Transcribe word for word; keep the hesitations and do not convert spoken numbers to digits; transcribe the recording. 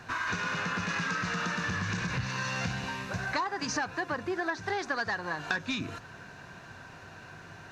Cada dissabte a partir de les tres de la tarda. Aquí.